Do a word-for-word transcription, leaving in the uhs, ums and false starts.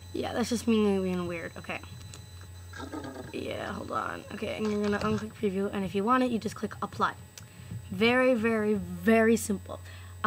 Yeah, that's just me being weird. Okay. Yeah, hold on. Okay, and you're gonna unclick preview, and if you want it, you just click apply. Very, very, very simple.